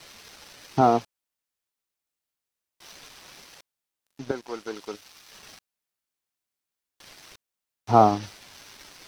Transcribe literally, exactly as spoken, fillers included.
हाँ, बिल्कुल, बिल्कुल। हाँ,